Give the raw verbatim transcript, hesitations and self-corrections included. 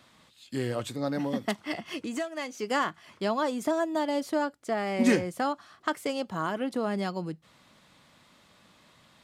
예, 어쨌든 간에 뭐. 이정란 씨가 영화 이상한 나라의 수학자에서 예. 학생이 바하를 좋아하냐고 묻